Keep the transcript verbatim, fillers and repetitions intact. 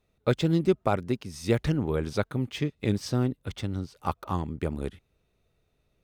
أچھن ہٕنٛدِ پردٕکۍ زیٹھن وٲلۍ زخم چھِ اِنسٲنی أچھن ہٕنٛز اکھ عام بٮ۪مٲرِ۔